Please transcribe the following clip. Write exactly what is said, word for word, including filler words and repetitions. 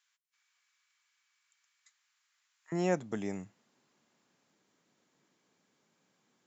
нет блин